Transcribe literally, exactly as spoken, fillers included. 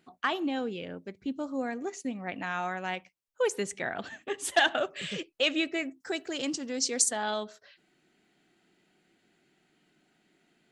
I know you, but people who are listening right now are like, who is this girl? So if you could quickly introduce yourself.